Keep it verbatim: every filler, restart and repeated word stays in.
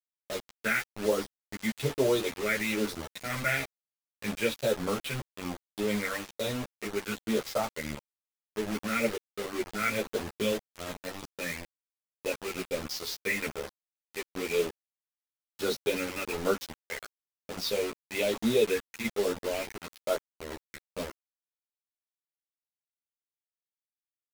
Like, that was, if you took away the gladiators and the combat, and just had merchants and doing their own thing, it would just be a shopping mall. It would not have, it would not have been built on anything that would have been sustainable. It would have just been another merchant fair. And so the idea that people are drawn to the spectacle is